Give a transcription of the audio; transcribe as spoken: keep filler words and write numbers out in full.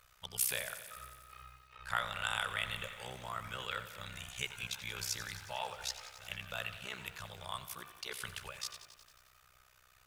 A little fair. Carlin and I ran into Omar Miller from the hit H B O series Ballers and invited him to come along for a different twist.